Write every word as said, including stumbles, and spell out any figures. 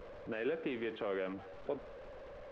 Najlepiej wieczorem. Pod